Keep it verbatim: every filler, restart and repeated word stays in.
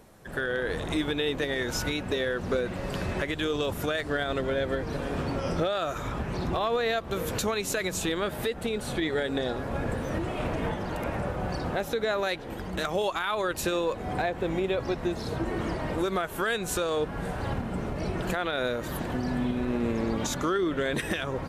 Or even anything I could skate there, but I could do a little flat ground or whatever. Uh, all the way up to twenty-second street. I'm on fifteenth street right now. I still got like a whole hour till I have to meet up with this with my friends, so kind of mm, screwed right now.